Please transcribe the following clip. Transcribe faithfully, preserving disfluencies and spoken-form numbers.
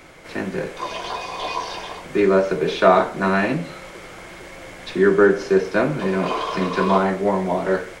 tend to be less of a shock, nine, to your bird system. They don't seem to mind warm water.